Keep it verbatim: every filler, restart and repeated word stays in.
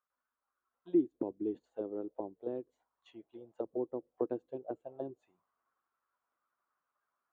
Lees published several pamphlets, chiefly in support of Protestant ascendancy.